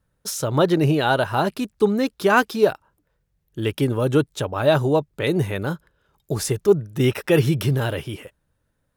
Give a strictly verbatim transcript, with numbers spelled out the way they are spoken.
समझ नहीं आ रहा कि तुमने क्या किया, लेकिन वह जो चबाया हुआ पेन है ना, उसे तो देख कर ही घिन आ रही है।